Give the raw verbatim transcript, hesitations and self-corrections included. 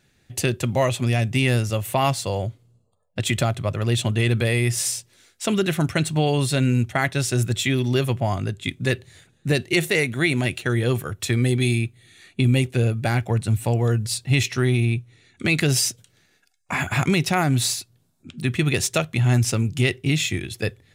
To, to borrow some of the ideas of Fossil that you talked about, the relational database, some of the different principles and practices that you live upon, that you, that that if they agree might carry over to maybe you make the backwards and forwards history. I mean, because how many times do people get stuck behind some Git issues that